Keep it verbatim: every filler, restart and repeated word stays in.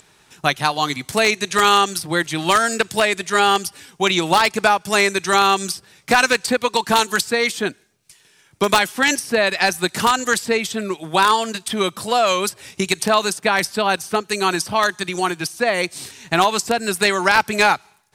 Like, how long have you played the drums? Where'd you learn to play the drums? What do you like about playing the drums? Kind of a typical conversation. But my friend said as the conversation wound to a close, he could tell this guy still had something on his heart that he wanted to say. And all of a sudden, as they were wrapping up,